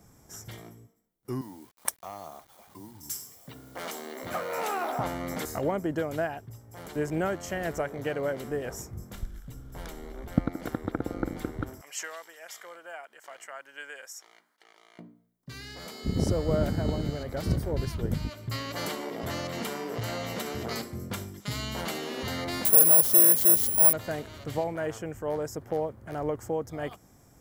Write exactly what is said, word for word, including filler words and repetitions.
Ooh, ah, ooh. I won't be doing that. There's no chance I can get away with this. I'm sure I'll be escorted out if I try to do this. So uh, how long are you in Augusta for this week? But in all seriousness, I want to thank the Vol Nation for all their support, and I look forward to making